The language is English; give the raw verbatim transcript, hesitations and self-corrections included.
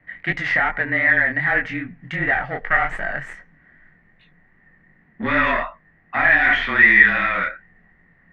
get to shop in there, and how did you do that whole process? Well, I actually uh,